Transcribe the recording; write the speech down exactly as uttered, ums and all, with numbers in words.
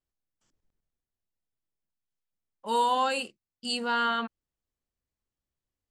Hoy iba